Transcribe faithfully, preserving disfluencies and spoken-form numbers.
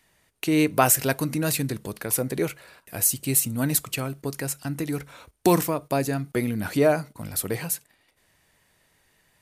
que va a ser la continuación del podcast anterior. Así que si no han escuchado el podcast anterior, porfa, vayan, péguenle una ojeada con las orejas.